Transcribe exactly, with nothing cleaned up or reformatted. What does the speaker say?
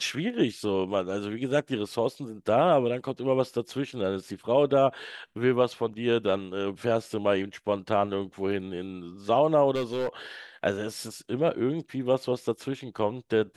schwierig so, Mann. Also wie gesagt, die Ressourcen sind da, aber dann kommt immer was dazwischen. Dann ist die Frau da, will was von dir, dann äh, fährst du mal eben spontan irgendwo hin in Sauna oder so. Also es ist immer irgendwie was, was dazwischen kommt. Der